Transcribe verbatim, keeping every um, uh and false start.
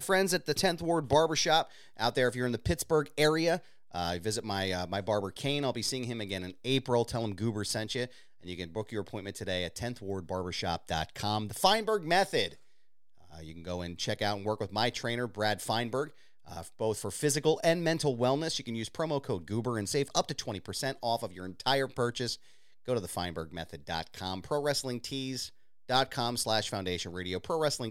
friends at the tenth Ward Barbershop out there. If you're in the Pittsburgh area, uh, visit my uh, my barber, Kane. I'll be seeing him again in April. Tell him Goober sent you, and you can book your appointment today at tenth ward barbershop dot com. The Feinberg Method. Uh, you can go and check out and work with my trainer, Brad Feinberg, uh, both for physical and mental wellness. You can use promo code Goober and save up to twenty percent off of your entire purchase. Go to the feinberg method dot com. pro wrestling tees dot com slash foundation radio. Pro Wrestling